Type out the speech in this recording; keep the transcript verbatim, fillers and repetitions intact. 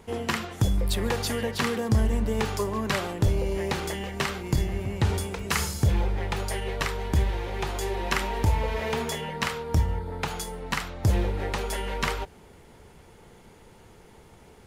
చూడ చూడ చూడ మరిందే పోనాడే